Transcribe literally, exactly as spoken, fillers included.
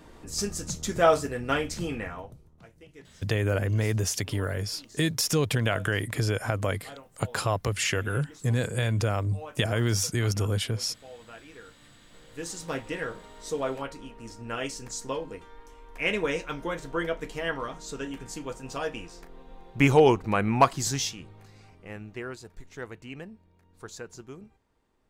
Since it's two thousand nineteen now, I think it's... The day that I made the sticky rice, it still turned out great because it had like a cup of sugar in it. And um, yeah, it was it was delicious. This is my dinner, so I want to eat these nice and slowly. Anyway, I'm going to bring up the camera so that you can see what's inside these. Behold my makizushi. And there's a picture of a demon for Setsubun.